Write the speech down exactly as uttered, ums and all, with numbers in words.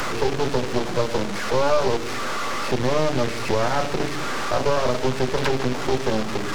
todo mundo tem preocupação de escolas, cinemas, teatros. Agora, com sessenta e cinco por cento